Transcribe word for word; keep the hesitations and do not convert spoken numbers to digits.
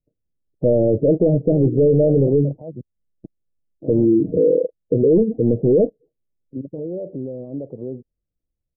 فسألت واحد صاحبي ازاي نعمل الرز الايه المشويات. المشويات اللي عندك الرز